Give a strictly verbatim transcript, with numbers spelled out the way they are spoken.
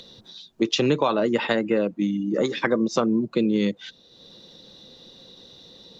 بيتشنّكوا على أي حاجة، بي أي حاجة مثلًا ممكن ي